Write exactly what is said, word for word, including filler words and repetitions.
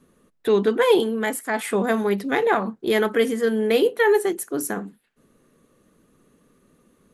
Tudo bem, mas cachorro é muito melhor. E eu não preciso nem entrar nessa discussão.